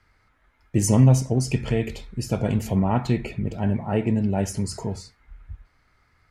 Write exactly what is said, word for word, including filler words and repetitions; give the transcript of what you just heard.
Besonders ausgeprägt ist dabei Informatik mit einem eigenen Leistungskurs.